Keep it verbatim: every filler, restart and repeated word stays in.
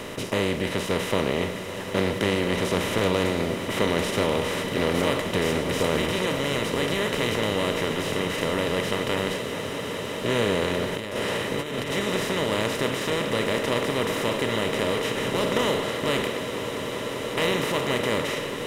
A, because they're funny, and B, because I fell in for myself, you know, not doing the design. Speaking of memes, like, you occasionally watch uh, The Smooth Show, right? Like, sometimes. Yeah, yeah, yeah. But did you listen to last episode? Like, I talked about fucking my couch. Well, no, like, I didn't fuck my couch.